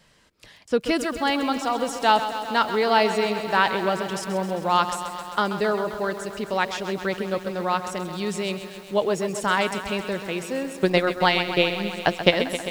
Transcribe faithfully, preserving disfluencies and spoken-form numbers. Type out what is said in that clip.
So kids are playing amongst all this stuff, not realizing that it wasn't just normal rocks. Um, there are reports of people actually breaking open the rocks and using what was inside to paint their faces when they were playing games as kids.